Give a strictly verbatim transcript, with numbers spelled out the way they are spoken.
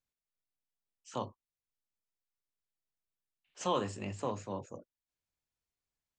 そう。そうですね。そうそうそう。